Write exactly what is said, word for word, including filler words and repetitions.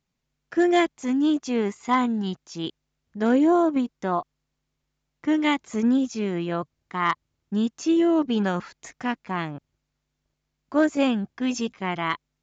くがつにじゅうさんにち土曜日とくがつにじゅうよっか日曜日のふつかかん、午前くじから